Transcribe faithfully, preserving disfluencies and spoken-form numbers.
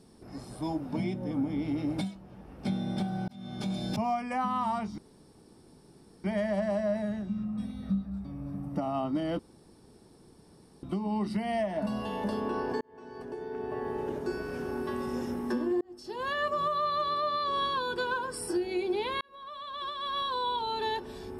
з убитими поляже, та не дуже. Тече вода, синє море,